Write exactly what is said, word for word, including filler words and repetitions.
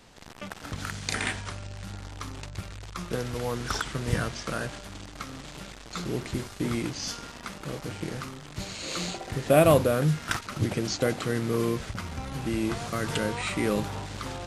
than the ones from the outside. So we'll keep these over here. With that all done, we can start to remove the hard drive shield.